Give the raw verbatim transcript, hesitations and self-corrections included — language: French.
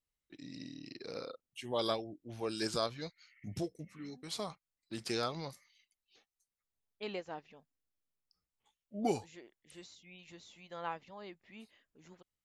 Et, euh, tu vois là où, où volent les avions, beaucoup plus haut que ça, littéralement. Et les avions. Bon, Je, je suis, je suis dans l'avion et puis j'ouvre